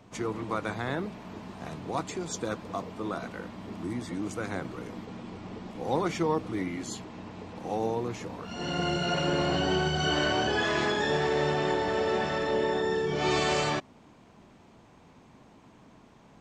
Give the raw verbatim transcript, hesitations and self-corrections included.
Children by the hand, and watch your step up the ladder. Please use the handrail. All ashore, please. All ashore.